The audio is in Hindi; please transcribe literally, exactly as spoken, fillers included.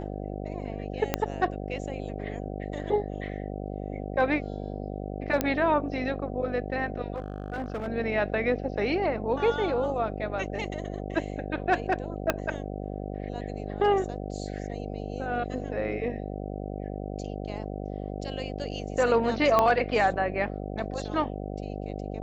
है क्या ऐसा? तुक्के सही लग रहा है। कभी हम्म, कभी ना हम चीजों को बोल देते हैं तो ना समझ में नहीं आता कि ऐसा सही है, हो गई सही, हो हाँ वाह क्या बात है। वही तो लग नहीं रहा सच सही में ये। हाँ सही है। ठीक है, चलो ये तो इजी सा ही चलो मैं मुझे आपसे और एक पूछ। याद आ गया, मैं पूछ अच्छा लूं। ठीक है ठीक है।